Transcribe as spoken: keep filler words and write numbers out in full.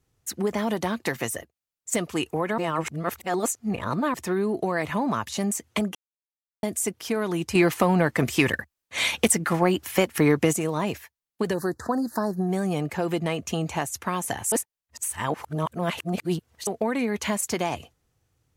without a doctor visit. Simply order our through or at home options and get it securely to your phone or computer. It's a great fit for your busy life. With over twenty-five million COVID nineteen tests processed, so order your test today.